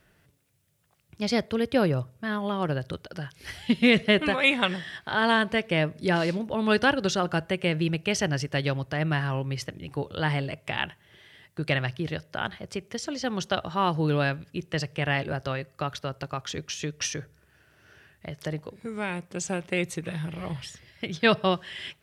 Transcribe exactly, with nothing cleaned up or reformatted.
Ja sieltä tuli, että joo joo, me ollaan odotettu tätä. että no ihana. Alaan tekee. Ja, ja mun, mun oli tarkoitus alkaa tekemään viime kesänä sitä jo, mutta en mä ollut mistä niin kuin lähellekään kykenevä kirjoittaa. Et sitten se oli semmoista haahuilua ja itsensä keräilyä toi kaksituhattakaksikymmentäyksi syksy. Että niin kuin... Hyvä, että sä teit sitä ihan rauhassa. Joo,